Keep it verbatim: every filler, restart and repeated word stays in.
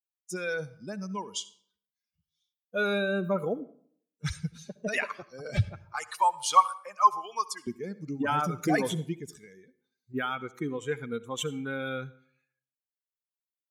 uh, Lando Norris. Uh, waarom? nou ja, uh, hij kwam, zag en overwon natuurlijk. Hè? Ik bedoel, ja, hij heeft een kijk van het weekend gereden. Ja, dat kun je wel zeggen. Het was een, uh,